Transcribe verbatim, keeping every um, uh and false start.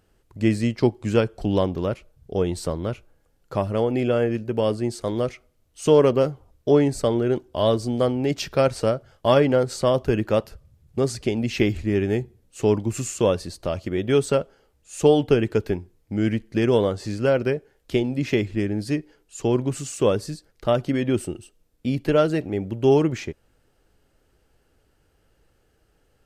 Geziyi çok güzel kullandılar o insanlar. Kahraman ilan edildi bazı insanlar. Sonra da o insanların ağzından ne çıkarsa aynen sağ tarikat nasıl kendi şeyhlerini sorgusuz sualsiz takip ediyorsa, sol tarikatın müritleri olan sizler de kendi şeyhlerinizi sorgusuz sualsiz takip ediyorsunuz. İtiraz etmeyin, bu doğru bir şey.